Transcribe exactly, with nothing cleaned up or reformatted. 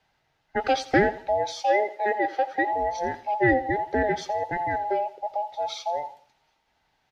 Aquesta actuació agafa freqüència en l'augment de la seva demanda o condició.